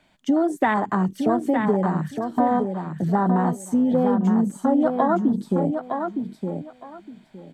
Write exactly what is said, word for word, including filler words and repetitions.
جز در اطراف درخت‌ها و مسیر جوب‌های آبی که